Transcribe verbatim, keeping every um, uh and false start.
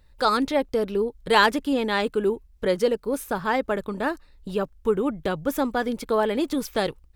కాంట్రాక్టర్లు, రాజకీయ నాయకులు ప్రజలకు సహాయపడకుండా ఎప్పుడూ డబ్బు సంపాదించుకోవాలనే చూస్తారు.